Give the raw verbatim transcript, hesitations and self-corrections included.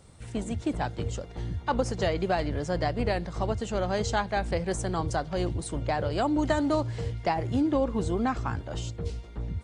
فیزیکی تبدیل شد. عباس جاهدی و علیرضا دبیر در انتخابات شوراهای شهر در فهرست نامزدهای اصولگرایان بودند و در این دور حضور نخواهند داشت.